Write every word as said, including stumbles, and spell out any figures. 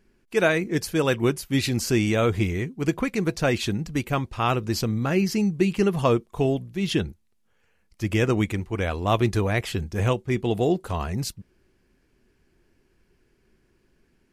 G'day, it's Phil Edwards, Vision C E O here, with a quick invitation to become part of this amazing beacon of hope called Vision. Together we can put our love into action to help people of all kinds